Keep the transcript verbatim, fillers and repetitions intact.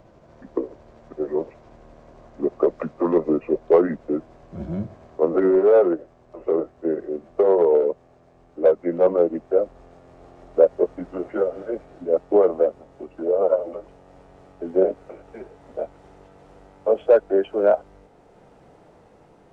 de los, los capítulos de esos países, uh-huh. con realidad, sabes que en toda Latinoamérica las constituciones le acuerdan a sus ciudadanos el derecho a la vida, cosa que es una